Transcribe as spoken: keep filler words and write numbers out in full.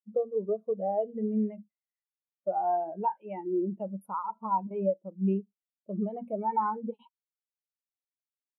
أفضل وباخد أقل منك، فلا يعني أنت بتصعبها عليا. طب ليه؟ طب ما أنا كمان عندي